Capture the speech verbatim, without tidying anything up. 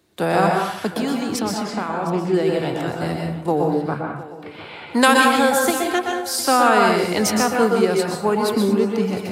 døre, og givetvis også i farver, hvilket jeg ikke rigtig af, hvor det var. Når vi havde set det, så anskaffede vi os hurtigst muligt det her